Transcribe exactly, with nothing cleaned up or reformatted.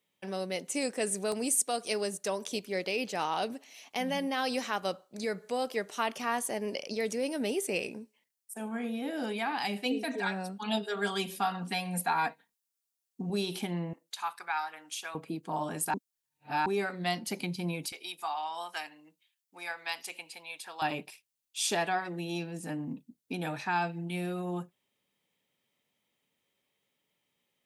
moment too, because when we spoke, it was don't keep your day job. And mm-hmm. then now you have a your book, your podcast, and you're doing amazing. So are you. Yeah, I think Thank that you. That's one of the really fun things that we can talk about and show people is that uh, we are meant to continue to evolve, and we are meant to continue to like shed our leaves and, you know, have new